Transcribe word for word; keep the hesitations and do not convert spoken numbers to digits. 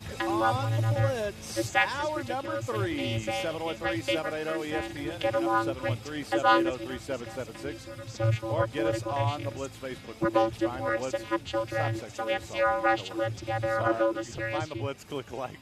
On the blitz, hour number three, seven one three, seven eight zero, E S P N, and number seven one three, seven eight zero, three seven seven six, or get us on the Blitz Facebook page. Find the Blitz, stop sexually assaulting. Find the Blitz, click like.